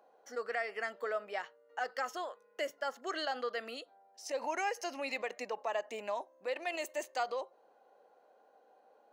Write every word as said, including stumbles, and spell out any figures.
Lograr Gran Colombia. ¿Acaso te estás burlando de mí? Seguro esto es muy divertido para ti, ¿no? ¿Verme en este estado?